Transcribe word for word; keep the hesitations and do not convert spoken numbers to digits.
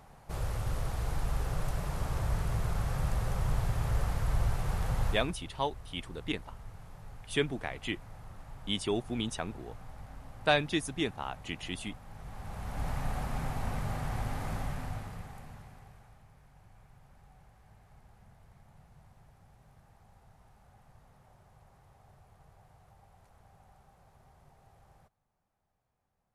梁启超提出的变法，宣布改制，以求扶民强国，但这次变法只持续。